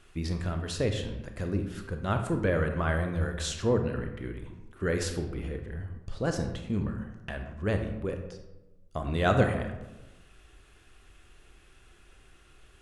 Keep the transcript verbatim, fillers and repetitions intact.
These in conversation, the Caliph could not forbear admiring their extraordinary beauty, graceful behavior, pleasant humor, and ready wit. On the other hand,